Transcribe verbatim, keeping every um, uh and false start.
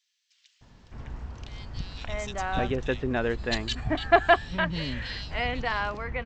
And uh, I guess that's another thing. And uh, we're gonna